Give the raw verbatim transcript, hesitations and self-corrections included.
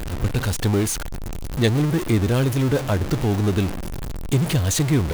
Customers ഞങ്ങളുടെ എതിരാളികളുടെ അടുത്ത് പോകുന്നതിൽ എനിക്ക് ആശങ്കയുണ്ട്.